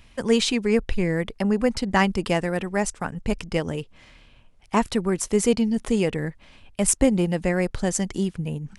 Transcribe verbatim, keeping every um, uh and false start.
Presently she reappeared, and we went to dine together at a restaurant in Piccadilly, afterwards visiting a theatre and spending a very pleasant evening.